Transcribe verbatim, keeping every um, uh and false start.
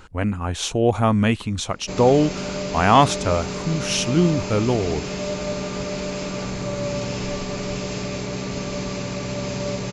When I saw her making such dole, I asked her who slew her lord.